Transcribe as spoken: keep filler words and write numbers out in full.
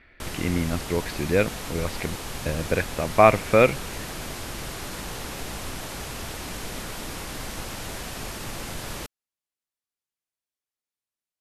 i mina språkstudier, och jag ska eh, berätta varför.